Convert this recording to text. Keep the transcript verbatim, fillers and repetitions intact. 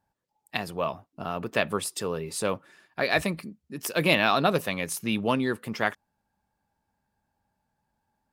as well uh, with that versatility. So I, I think it's again another thing. It's the one year of contract